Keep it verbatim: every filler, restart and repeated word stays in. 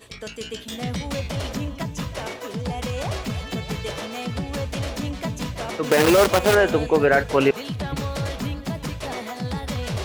तोते देखने हुए दिल झिंका चिका पिल्ला रे, तोते देखने हुए दिल झिंका चिका। तो बेंगलोर पसंद है तुमको, विराट कोहली?